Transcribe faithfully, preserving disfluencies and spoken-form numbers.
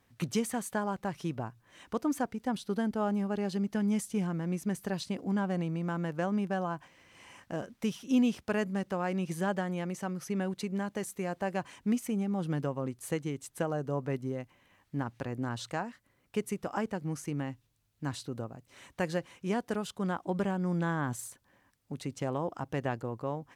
Kde sa stala tá chyba? Potom sa pýtam študentov a oni hovoria, že my to nestíhame, my sme strašne unavení, my máme veľmi veľa tých iných predmetov a iných zadaní a my sa musíme učiť na testy a tak a my si nemôžeme dovoliť sedieť celé do obedie na prednáškach, keď si to aj tak musíme naštudovať. Takže ja trošku na obranu nás, učiteľov a pedagógov,